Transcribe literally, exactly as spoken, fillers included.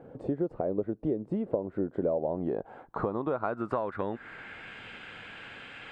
其实采用的是电击方式治疗网瘾，可能对孩子造成